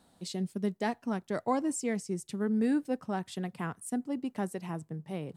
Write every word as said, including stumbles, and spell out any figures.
for the debt collector or the C R Cs to remove the collection account simply because it has been paid.